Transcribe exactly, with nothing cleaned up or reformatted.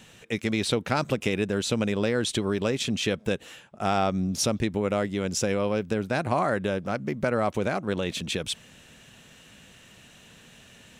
It can be so complicated. There's so many layers to a relationship that um, some people would argue and say, well, if they're that hard, uh, I'd be better off without relationships.